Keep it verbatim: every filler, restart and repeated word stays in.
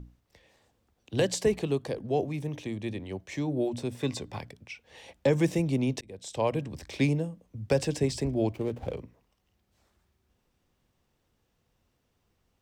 Let's take a look at what we've included in your Pure Water filter package. Everything you need to get started with cleaner, better tasting water at home.